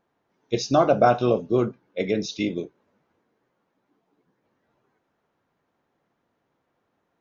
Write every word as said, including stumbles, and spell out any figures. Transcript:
It's not a battle of good against evil.